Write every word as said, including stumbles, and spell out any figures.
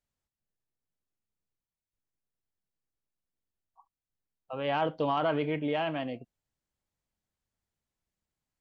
अबे यार तुम्हारा विकेट लिया है मैंने।